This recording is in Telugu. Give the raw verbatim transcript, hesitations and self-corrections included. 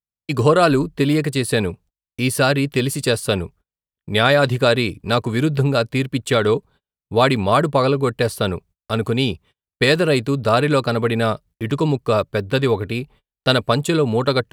ఈ ఘోరాలు తెలియక చేశాను. ఈసారి తెలిసి చేస్తాను. న్యాయాధికారి నాకు విరుద్ధంగా తీర్పిచ్చాడో వాడి మాడు పగలగొట్టేస్తాను అనుకుని పేదరైతు దారిలో కనబడిన ఇటుకముక్క పెద్దది ఒకటి తన పంచెలో మూటగట్టు